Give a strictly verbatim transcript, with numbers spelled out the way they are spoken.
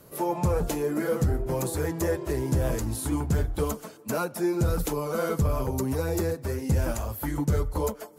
For material repose, anything yeah, is super. Nothing lasts forever. Oh yeah, yeah, yeah. I feel better.